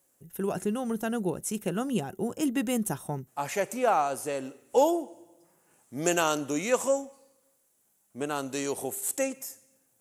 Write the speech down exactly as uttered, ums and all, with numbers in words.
Filwaqt li numru ta' negozji kellhom jagħlqu il-bibien tagħhom. Għax qed jagħżel hu min għandu jieħu, min għandu jieħu ftit